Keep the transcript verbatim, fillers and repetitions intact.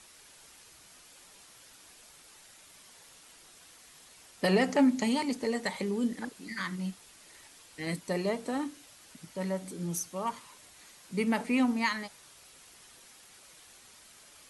ثلاثة متهيألي ثلاثة حلوين أوي يعني. آه، ثلاثة، ثلاث مصباح بما فيهم يعني.